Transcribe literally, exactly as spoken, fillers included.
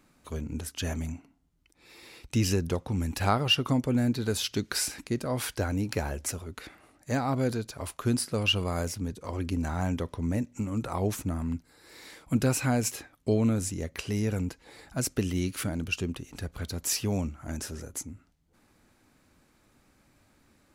Gründen des Jamming. Diese dokumentarische Komponente des Stücks geht auf Danny Gal zurück. Er arbeitet auf künstlerische Weise mit originalen Dokumenten und Aufnahmen. Und das heißt, ohne sie erklärend als Beleg für eine bestimmte Interpretation einzusetzen.